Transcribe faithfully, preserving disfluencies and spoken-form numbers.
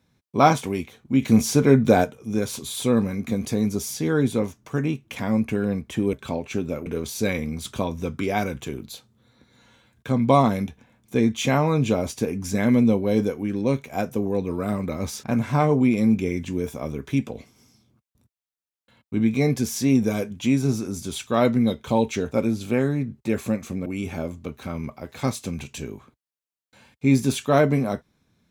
Last week, we considered that this sermon contains a series of pretty counterintuitive culture that of sayings called the Beatitudes. Combined, they challenge us to examine the way that we look at the world around us and how we engage with other people. We begin to see that Jesus is describing a culture that is very different from that we have become accustomed to. He's describing a